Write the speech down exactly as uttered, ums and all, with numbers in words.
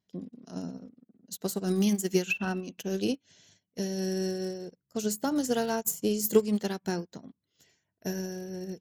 takim e, sposobem między wierszami, czyli e, korzystamy z relacji z drugim terapeutą. E,